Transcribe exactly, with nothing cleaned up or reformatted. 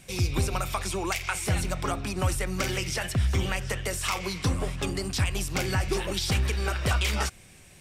With some motherfuckers roll like ASEAN, Singapore, Pinoys and Malaysians. United, that's how we do. Indian, Chinese, Malayu, we shaking up the industry.